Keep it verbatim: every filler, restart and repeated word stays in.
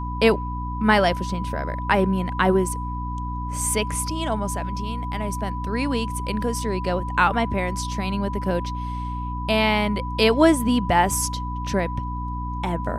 it, my life was changed forever. I mean, I was sixteen, almost seventeen, and I spent three weeks in Costa Rica without my parents, training with the coach, and it was the best trip ever.